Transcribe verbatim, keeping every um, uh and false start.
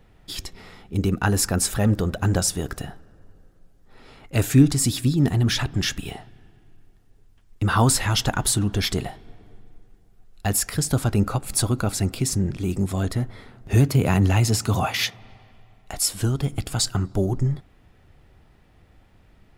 in dem alles ganz fremd und anders wirkte. Er fühlte sich wie in einem Schattenspiel. Im Haus herrschte absolute Stille. Als Christopher den Kopf zurück auf sein Kissen legen wollte, hörte er ein leises Geräusch, als würde etwas am Boden